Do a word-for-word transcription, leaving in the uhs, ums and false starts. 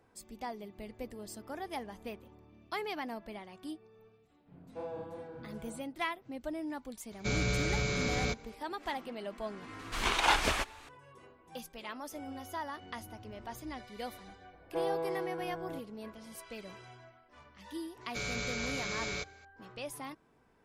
Hospital del Perpetuo Socorro de Albacete. Hoy me van a operar aquí. Antes de entrar me ponen una pulsera muy chula y me dan un pijama para que me lo ponga. Esperamos en una sala hasta que me pasen al quirófano. Creo que no me voy a aburrir mientras espero. Aquí hay gente muy amable. Me pesan